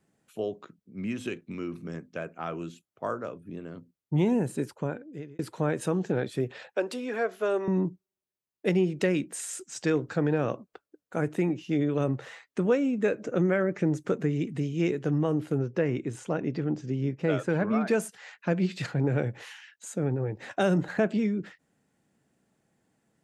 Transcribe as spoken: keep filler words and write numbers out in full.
folk music movement that I was part of, you know. Yes, it's quite it is quite something actually. And do you have um any dates still coming up? I think you um the way that Americans put the the year, the month, and the date is slightly different to the U K. That's so have right. you just have you? I know, so annoying. Um, have you